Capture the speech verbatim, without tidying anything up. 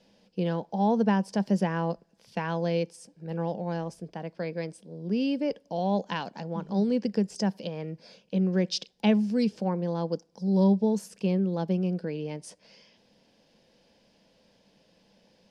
You know, all the bad stuff is out. Phthalates, mineral oil, synthetic fragrance, leave it all out. I want only the good stuff in. Enriched every formula with global skin-loving ingredients.